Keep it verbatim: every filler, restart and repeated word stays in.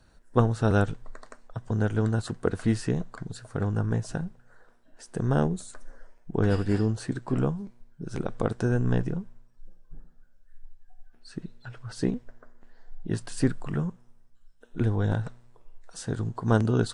Vamos a dar a ponerle una superficie como si fuera una mesa. Este mouse, voy a abrir un círculo desde la parte de en medio, sí, algo así, y este círculo le voy a hacer un comando de